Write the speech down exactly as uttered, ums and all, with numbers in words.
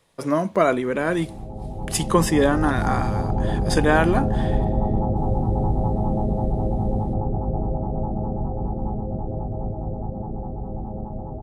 ¿no? Para liberar y si consideran a, a acelerarla.